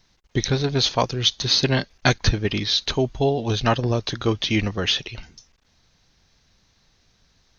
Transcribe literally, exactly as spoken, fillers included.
Because of his father's dissident activities, Topol was not allowed to go to university.